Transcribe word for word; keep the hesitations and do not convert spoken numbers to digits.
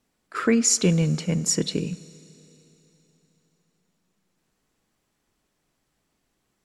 increased in intensity,